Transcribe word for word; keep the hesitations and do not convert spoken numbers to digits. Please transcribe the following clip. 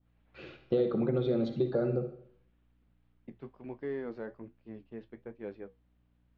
Y ahí como que nos iban explicando. ¿Y tú cómo que, o sea, con qué, qué expectativa hacías?